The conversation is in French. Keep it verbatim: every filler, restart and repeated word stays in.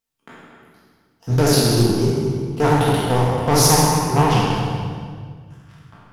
Impasse du Vimier, quarante-trois, trois cents Langin